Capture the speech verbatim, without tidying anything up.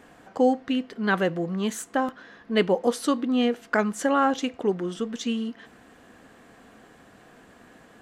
koupit na webu města nebo osobně v kanceláři klubu Zubří